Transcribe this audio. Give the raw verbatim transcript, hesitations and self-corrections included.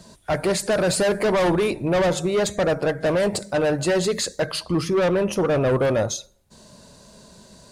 Aquesta recerca va obrir noves vies per a tractaments analgèsics exclusivament sobre neurones.